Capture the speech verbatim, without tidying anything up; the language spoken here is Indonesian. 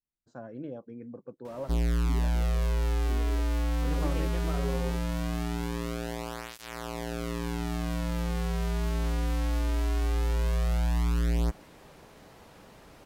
Sa ini ya, pengen berpetualang. Iya iya iya. Tapi Tapi kalau kayaknya kalau